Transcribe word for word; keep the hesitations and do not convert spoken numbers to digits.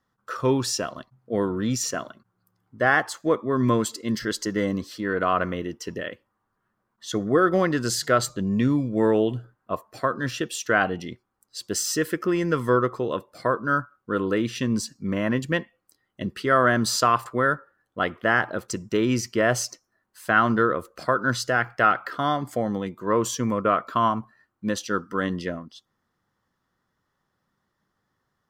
co-selling or reselling. That's what we're most interested in here at Automated today. So we're going to discuss the new world of partnership strategy, specifically in the vertical of partner relations management and P R M software like that of today's guest, founder of PartnerStack dot com, formerly GrowSumo dot com, Mister Bryn Jones.